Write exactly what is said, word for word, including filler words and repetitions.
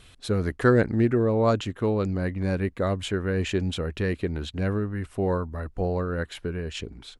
So the current meteorological and magnetic observations are taken as never before by polar expeditions.